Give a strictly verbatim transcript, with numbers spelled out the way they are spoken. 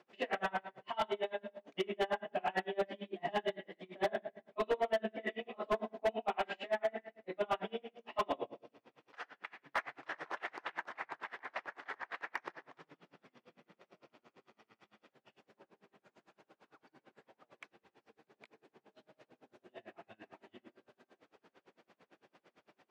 فعلا حاضرا لبناء فعاليات هذا الاحتفال. حضورنا الكريم أترككم مع الشاعر إبراهيم حضر.